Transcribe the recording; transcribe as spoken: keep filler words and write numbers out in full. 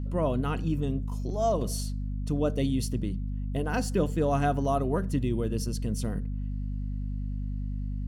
bro, not even close to what they used to be. And I still feel I have a lot of work to do where this is concerned.